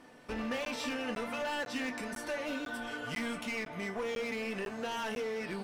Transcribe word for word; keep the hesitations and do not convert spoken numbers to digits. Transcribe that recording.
The nation of logic and state. You keep me waiting and I hate it.